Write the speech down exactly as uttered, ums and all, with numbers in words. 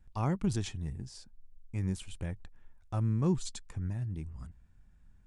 Our position is, in this respect, a most commanding one.